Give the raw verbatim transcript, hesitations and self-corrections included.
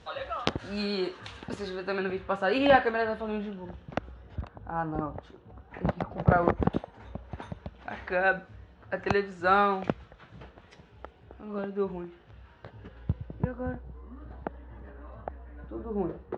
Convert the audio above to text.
E vocês viram também no vídeo passado. Ih, a câmera tá falando de burro. Ah não, tio. Tem que comprar outra. A câmera, a televisão. Agora deu ruim. E agora? Tudo ruim.